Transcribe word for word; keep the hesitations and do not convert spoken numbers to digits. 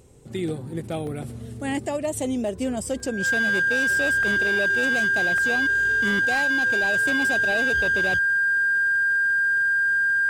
en esta obra? Bueno, en esta obra se han invertido unos ocho millones de pesos entre lo que es la instalación interna, que la hacemos a través de cooperativas